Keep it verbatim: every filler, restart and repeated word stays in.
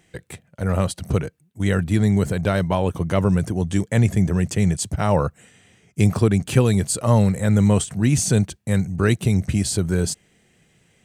I don't know how else to put it. We are dealing with a diabolical government that will do anything to retain its power, including killing its own. And the most recent and breaking piece of this